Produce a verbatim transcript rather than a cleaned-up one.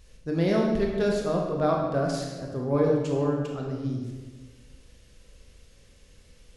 The mail picked us up about dusk at the Royal George on the Heath.